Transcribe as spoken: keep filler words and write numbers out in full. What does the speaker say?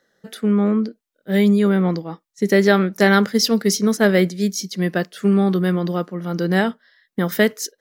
tout le monde réuni au même endroit. C'est-à-dire, t'as l'impression que sinon ça va être vide si tu mets pas tout le monde au même endroit pour le vin d'honneur. Mais en fait,